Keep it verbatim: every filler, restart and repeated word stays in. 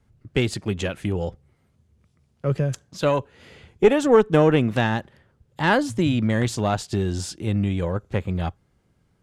basically jet fuel. Okay. So it is worth noting that as the Mary Celeste is in New York picking up